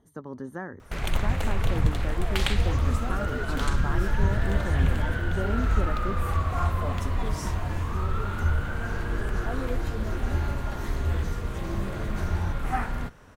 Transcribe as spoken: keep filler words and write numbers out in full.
irresistible desserts. Start by saving thirty-three percent discount on all body care and cleansing. Then get a good